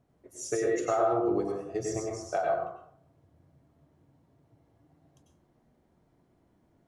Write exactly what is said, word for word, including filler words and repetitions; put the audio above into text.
Say it traveled with hissing spout.